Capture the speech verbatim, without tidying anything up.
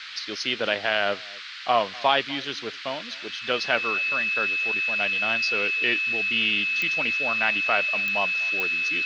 you'll see that I have um, five users with phones, which does have a recurring charge of forty-four ninety-nine. So it, it will be two hundred twenty-four ninety-five a month for these users.